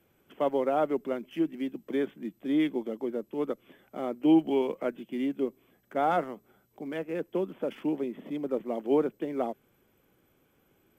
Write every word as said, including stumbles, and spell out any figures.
favorável ao plantio devido ao preço de trigo, a coisa toda, adubo adquirido caro, como é que é toda essa chuva em cima das lavouras, tem lá